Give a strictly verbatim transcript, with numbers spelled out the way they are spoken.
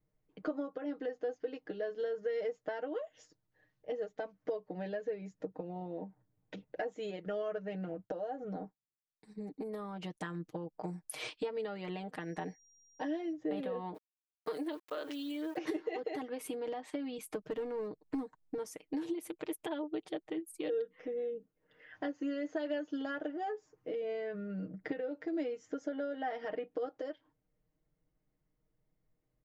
Como por ejemplo estas películas, las de Star Wars, esas tampoco me las he visto como así en orden o todas, no. Ujú, no, yo tampoco. Y a mi novio le encantan, Ah, ¿en serio? pero no he podido. O tal vez sí me las he visto, pero no, no, no sé, no les he prestado mucha atención. Ok. Así de sagas largas, em, creo que me he visto solo la de Harry Potter.